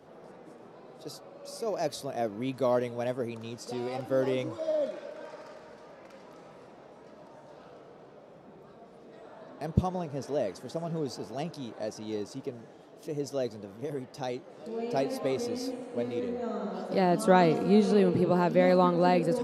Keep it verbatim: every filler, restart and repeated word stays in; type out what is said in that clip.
Just so excellent at re-guarding whenever he needs to, inverting. And pummeling his legs. For someone who is as lanky as he is, he can fit his legs into very tight, tight spaces when needed. Yeah, that's right. Usually when people have very long legs, it's